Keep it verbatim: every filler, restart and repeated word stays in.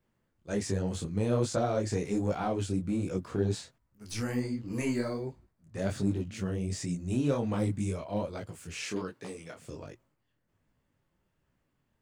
like you said, on some male side, like I said, it would obviously be a Chris. The Dream, Neo. Definitely the Dream. See, Neo might be a like a for sure thing, I feel like.